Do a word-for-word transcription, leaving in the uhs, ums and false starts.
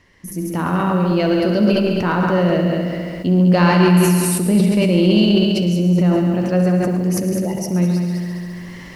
e tal, e ela é toda ambientada em lugares super diferentes, então, para trazer um pouco desse universo mais